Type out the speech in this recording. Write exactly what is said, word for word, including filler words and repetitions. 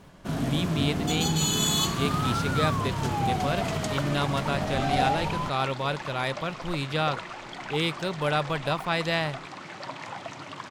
मी मेद नेईं ही जे किश गै हफ्ते तुप्पने पर इन्ना मता चलने आह्‌ला इक कारोबार कराए पर थ्होई जाग। एह् इक बड़ा बड्डा फायदा ऐ।